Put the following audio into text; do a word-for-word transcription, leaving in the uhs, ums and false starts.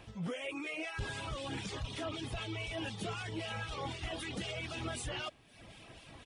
Bring me out, come and find me in the dark now, every day by myself.